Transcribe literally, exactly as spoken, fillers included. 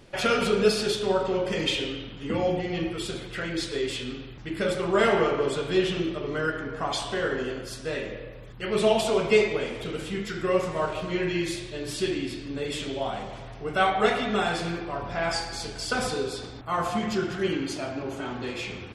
I've chosen this historic location, the old Union Pacific train station, because the railroad was a vision of American prosperity in its day. It was also a gateway to the future growth of our communities and cities nationwide. Without recognizing our past successes, our future dreams have no foundation.